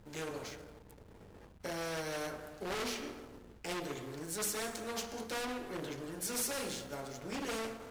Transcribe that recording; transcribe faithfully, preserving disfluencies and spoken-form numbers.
euros. Uh, hoje, em dois mil e dezassete, nós exportamos, em dois mil e dezasseis, dados do I N E,